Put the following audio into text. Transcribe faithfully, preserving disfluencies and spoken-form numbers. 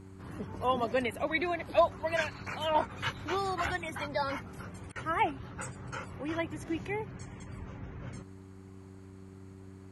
Oh my goodness. Oh, we're doing it. Oh, we're gonna. Oh, oh my goodness, ding dong. Hi. Will you like the squeaker?